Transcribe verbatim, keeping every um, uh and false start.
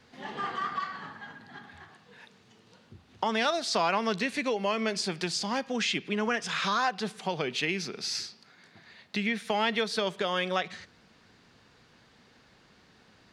On the other side, on the difficult moments of discipleship, you know, when it's hard to follow Jesus, do you find yourself going like,